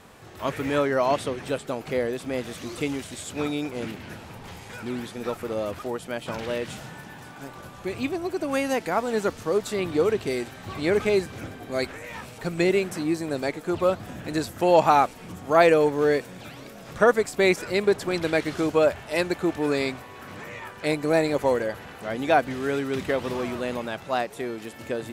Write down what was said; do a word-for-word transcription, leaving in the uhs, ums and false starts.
Unfamiliar also just don't care. This man just continuously swinging, and knew he was going to go for the forward smash on ledge. But even look at the way that Goblin is approaching Yodacade. Yodacade's like committing to using the Mecha Koopa and just full hop right over it. Perfect space in between the Mecha Koopa and the Koopaling, and landing a forward air. Right, and you got to be really, really careful the way you land on that plat too, just because